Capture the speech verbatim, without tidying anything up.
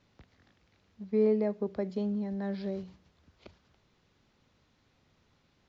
веля выпадение ножей